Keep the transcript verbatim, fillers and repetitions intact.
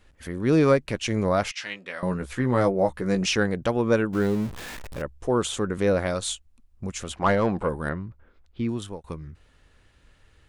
If you really like catching the last train down, a three-mile walk, and then sharing a double-bedded room at a poor sort of ale house, which was my own program, he was welcome.